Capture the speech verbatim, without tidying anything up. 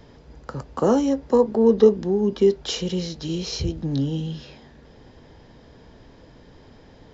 Какая погода будет через десять дней?